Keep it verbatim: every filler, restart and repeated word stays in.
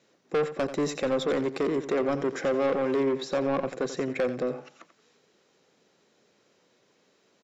Both parties can also indicate if they want to travel only with someone of the same gender.